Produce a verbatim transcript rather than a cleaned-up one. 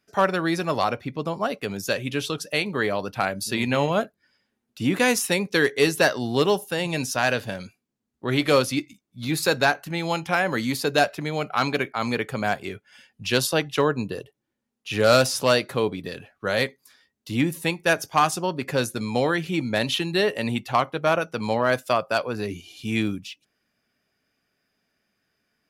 Part of the reason a lot of people don't like him is that he just looks angry all the time. So you know what? Do you guys think there is that little thing inside of him where he goes, you, you said that to me one time, or you said that to me one, I'm going to, I'm going to come at you just like Jordan did, just like Kobe did. Right. Do you think that's possible? Because the more he mentioned it and he talked about it, the more I thought that was a huge.